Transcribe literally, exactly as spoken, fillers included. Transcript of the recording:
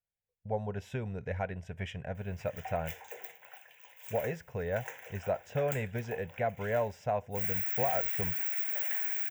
one would assume that they had insufficient evidence at the time. What is clear is that Tony visited Gabrielle's South London flat at some